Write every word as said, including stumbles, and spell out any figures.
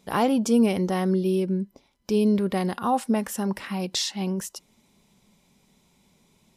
All die Dinge in deinem Leben, denen du deine Aufmerksamkeit schenkst,